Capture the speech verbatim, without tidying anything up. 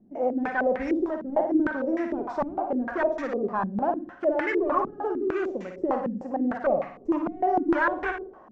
Ε, να καλοποιήσουμε την έτοιμη να του δίνει το αξώμα και να φτιάξουμε το μηχάνημα και να μην μπορούμε να το λειτουργήσουμε. Ξέρετε τι σημαίνει αυτό? Σημαίνει ότι οι άνθρωποι